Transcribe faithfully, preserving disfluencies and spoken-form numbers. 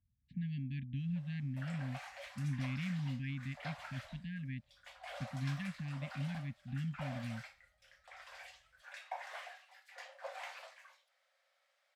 ਨਵੰਬਰ ਦੋ ਹਜ਼ਾਰ ਨੌ ਨੂੰ ਅੰਧੇਰੀ ਮੁੰਬਈ ਦੇ ਇੱਕ ਹਸਪਤਾਲ ਵਿੱਚ ਇਕਵੰਜਾ ਸਾਲ ਦੀ ਉਮਰ ਵਿੱਚ ਦਮ ਤੋੜ ਗਏ।